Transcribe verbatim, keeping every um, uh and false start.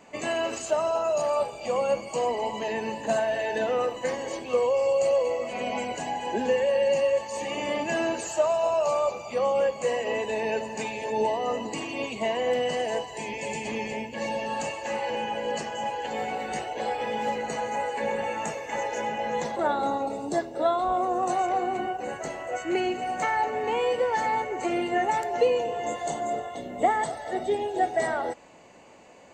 Jingle bells.